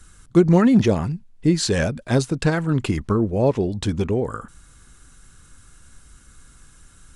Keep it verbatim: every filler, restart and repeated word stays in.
"Good morning, John," he said as the tavern keeper waddled to the door.